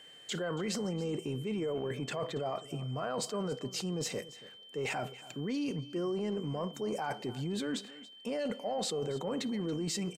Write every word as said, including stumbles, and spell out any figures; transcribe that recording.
Instagram recently made a video where he talked about a milestone that the team has hit. They have three billion monthly active users, and also they're going to be releasing